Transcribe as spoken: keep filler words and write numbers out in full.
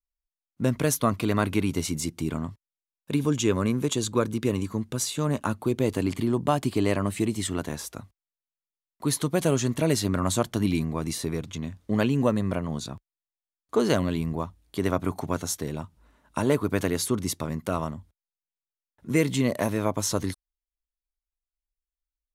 Ben presto anche le margherite si zittirono. Rivolgevano invece sguardi pieni di compassione a quei petali trilobati che le erano fioriti sulla testa. «Questo petalo centrale sembra una sorta di lingua», disse Vergine, «una lingua membranosa». «Cos'è una lingua?» chiedeva preoccupata Stella. A lei quei petali assurdi spaventavano. Vergine aveva passato il